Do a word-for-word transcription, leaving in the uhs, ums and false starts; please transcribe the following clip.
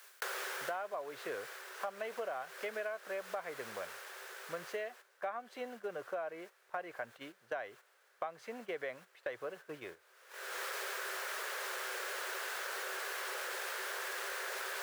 दा बावैसो साननायफोरा camera trap बाहायदोंमोन, मोनसे गाहामसिन गोनोखोआरि फारिखान्थि जाय बांसिन गेबें फिथाइफोर होयो।